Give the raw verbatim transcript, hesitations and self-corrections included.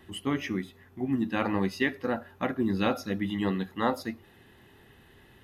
устойчивость гуманитарного сектора Организации Объединенных Наций,